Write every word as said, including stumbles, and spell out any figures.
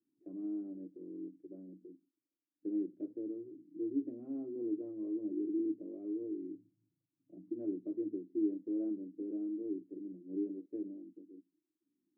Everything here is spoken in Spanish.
chamanes o los que están estos remedios caseros, les dicen algo, les dan alguna hierbita o algo y al final el paciente sigue empeorando, empeorando y termina muriéndose, ¿no? Entonces,